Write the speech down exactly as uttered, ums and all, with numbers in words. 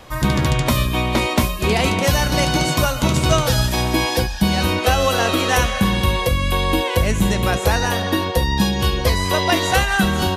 Y hay que darle gusto al gusto, y al cabo la vida es de pasada.